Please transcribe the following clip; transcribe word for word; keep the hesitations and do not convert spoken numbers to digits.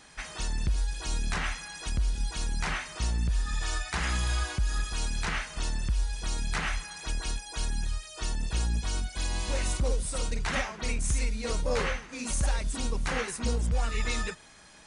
West Coast, Southern Cal, big city of old. East side to the fullest, most wanted in the